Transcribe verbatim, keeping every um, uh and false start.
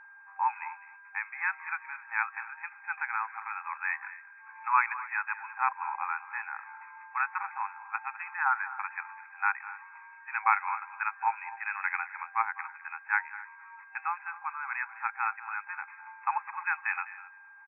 Omni, envía si recibe señal en trescientos sesenta grados alrededor de ella. No hay necesidad de apuntarlo a la antena. Por esta razón, las son ideales para ciertos escenarios. Sin embargo, las antenas Omni tienen una ganancia más baja que las antenas Jagger. Entonces, ¿cuándo deberías usar cada tipo de antena? Ambos tipos de antenas